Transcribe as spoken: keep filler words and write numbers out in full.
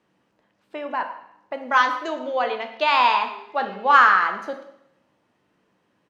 ฟิลแบบเป็นบรันช์ดูบัวเลยนะแกหวานหวานชุด